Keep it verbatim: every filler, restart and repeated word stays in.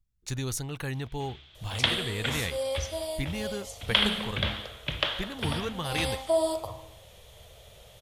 കുറച്ച് ദിവസങ്ങൾ കഴിഞ്ഞപ്പോ ഭയങ്കര വേദനയായി. പിന്നെ അത് പെട്ടെന്ന് കുറഞ്ഞു. പിന്നെ മുഴുവൻ മാറിയെന്നേ.